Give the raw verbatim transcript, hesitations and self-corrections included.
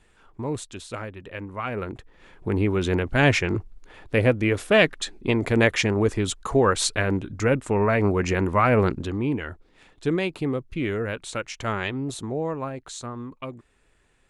most decided and violent when he was in a passion, they had the effect, in connection with his coarse and dreadful language and violent demeanor, to make him appear at such times more like some ugly